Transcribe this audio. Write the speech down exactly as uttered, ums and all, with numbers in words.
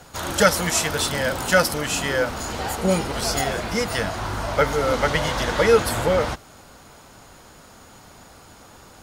Участвующие, точнее, участвующие в конкурсе дети, победители, поедут в